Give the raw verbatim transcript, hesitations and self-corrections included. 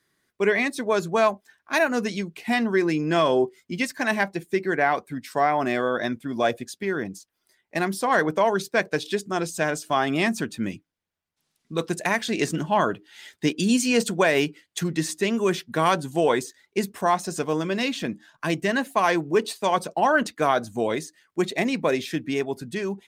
But her answer was, well, I don't know that you can really know. You just kind of have to figure it out through trial and error and through life experience. And I'm sorry, with all respect, that's just not a satisfying answer to me. Look, that actually isn't hard. The easiest way to distinguish God's voice is process of elimination. Identify which thoughts aren't God's voice, which anybody should be able to do,